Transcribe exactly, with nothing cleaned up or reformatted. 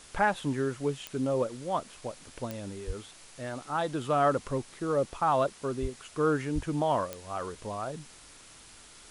Passengers wish to know at once what the plan is, and I desire to procure a pilot for the excursion tomorrow," I replied.